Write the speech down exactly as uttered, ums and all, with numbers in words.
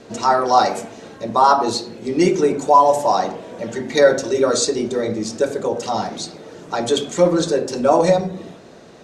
Entire life, and Bob is uniquely qualified and prepared to lead our city during these difficult times. I'm just privileged to know him